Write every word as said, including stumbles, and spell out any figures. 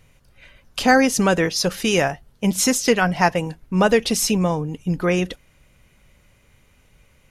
Carrie's mother, Sophia, insisted on having "Mother to Simone" engraved.